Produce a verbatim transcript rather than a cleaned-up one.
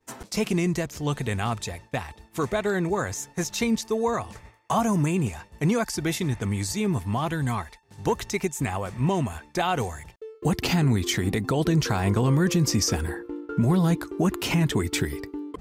Take an in-depth look at an object that, for better and worse, has changed the world. Automania, a new exhibition at the Museum of Modern Art. Book tickets now at MoMA dot org. What can we treat at Golden Triangle Emergency Center? More like, what can't we treat?